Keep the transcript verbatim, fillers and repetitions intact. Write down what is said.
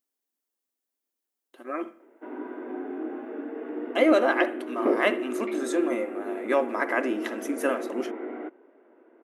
تمام. ايوه لا عادي، ما عادي المفروض التلفزيون ما ما يقعد معاك عادي خمسين سنه ما يحصلوش.